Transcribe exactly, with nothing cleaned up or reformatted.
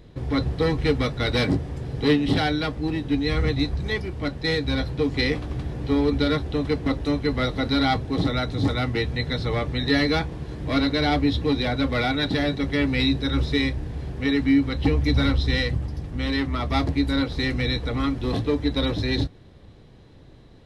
पत्तों के बकदर। तो इंशाअल्लाह पूरी दुनिया में जितने भी पत्ते हैं दरख्तों के, तो उन दरख्तों के पत्तों के बकदर आपको सलात व सलाम भेजने का सवाब मिल जाएगा। और अगर आप इसको ज़्यादा बढ़ाना चाहें तो कहें मेरी तरफ से, मेरे बीवी बच्चों की तरफ से, मेरे माँ बाप की तरफ से, मेरे तमाम दोस्तों की तरफ से